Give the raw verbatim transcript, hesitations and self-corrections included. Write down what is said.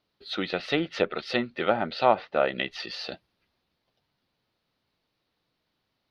suisa seitse protsenti vähem saasteaineid sisse.